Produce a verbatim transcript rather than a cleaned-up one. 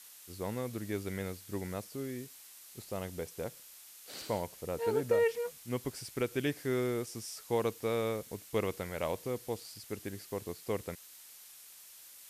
сезона, другия замина за друго място и останах без тях. С по-малко приятели, да. Но пък се сприятелих а, с хората от първата ми работа, после се сприятелих с хората от втората ми.